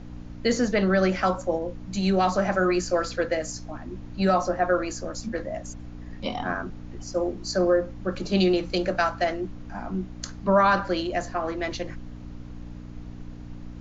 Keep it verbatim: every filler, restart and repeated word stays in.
this has been really helpful. Do you also have a resource for this one? Do you also have a resource for this? Yeah. Um, so so we're we're continuing to think about then um, broadly, as Holly mentioned,